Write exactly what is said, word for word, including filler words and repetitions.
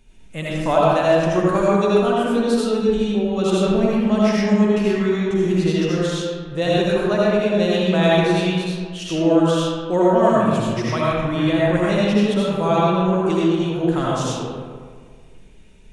and thought that to recover the confidence of the people was a point much more material to his interests than the collecting of many magazines, stores, or armies which might breed apprehensions of violent or illegal counsel.